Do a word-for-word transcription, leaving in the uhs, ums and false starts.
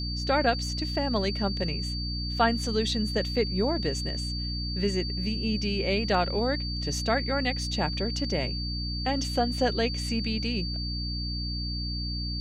startups to family companies. Find solutions that fit your business. Visit V E D A dot org to start your next chapter today. And Sunset Lake C B D,